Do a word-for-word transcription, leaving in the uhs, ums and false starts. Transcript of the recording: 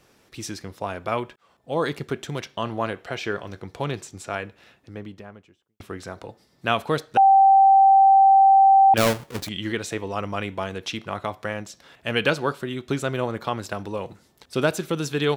pieces can fly about, or it can put too much unwanted pressure on the components inside and maybe damage your screen, for example. Now, of course, no, it's, you're going to save a lot of money buying the cheap knockoff brands. And if it does work for you, please let me know in the comments down below. So that's it for this video.